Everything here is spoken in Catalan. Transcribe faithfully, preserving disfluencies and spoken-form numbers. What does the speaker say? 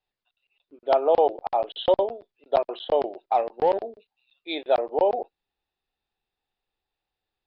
De l'ou al sou, del sou al bou i del bou...